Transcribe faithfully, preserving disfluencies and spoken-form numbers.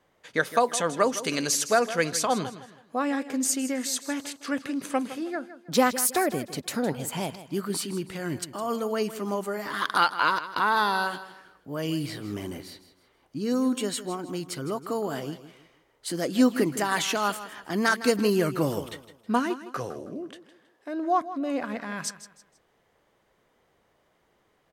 Your folks are roasting in the sweltering sun. Why, I can see their sweat dripping from here. Jack started to turn his head. You can see me parents all the way from over... Ah, ah, ah, ah. Wait a minute. You just want me to look away so that you can dash off and not give me your gold. My gold? And what, may I ask,